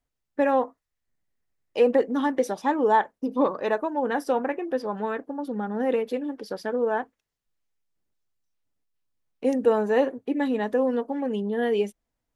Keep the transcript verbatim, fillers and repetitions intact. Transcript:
pero empe- nos empezó a saludar, tipo, era como una sombra que empezó a mover como su mano derecha y nos empezó a saludar. Entonces, imagínate uno como niño de diez